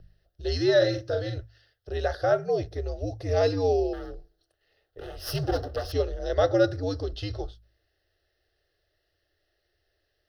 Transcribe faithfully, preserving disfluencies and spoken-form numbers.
La idea es también relajarnos y que nos busque algo eh, sin preocupaciones. Además, acordate que voy con chicos.